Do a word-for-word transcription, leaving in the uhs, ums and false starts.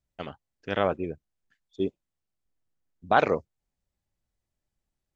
llama? Tierra batida. Sí. Barro.